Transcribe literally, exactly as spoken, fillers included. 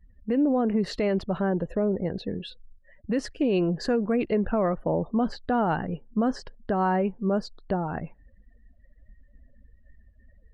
Then the one who stands behind the throne answers, "This king, so great and powerful, must die, must die, must die."